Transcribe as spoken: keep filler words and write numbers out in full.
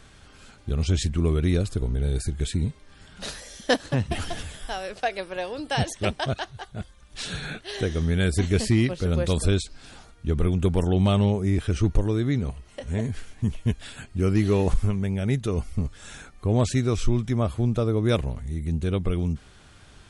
Yo no sé si tú lo verías, te conviene decir que sí. A ver, ¿para qué preguntas? Te conviene decir que sí, por pero supuesto. Entonces yo pregunto por lo humano y Jesús por lo divino, ¿eh? Yo digo, Menganito, ¿cómo ha sido su última junta de gobierno? Y Quintero pregunta,